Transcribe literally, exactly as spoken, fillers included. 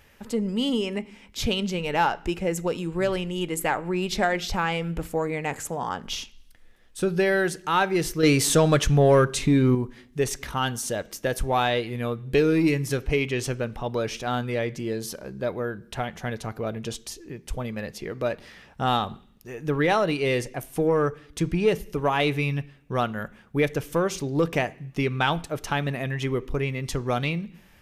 often mean changing it up, because what you really need is that recharge time before your next launch. So there's obviously so much more to this concept. That's why, you know, billions of pages have been published on the ideas that we're t- trying to talk about in just twenty minutes here. But um, the reality is, for to be a thriving runner, we have to first look at the amount of time and energy we're putting into running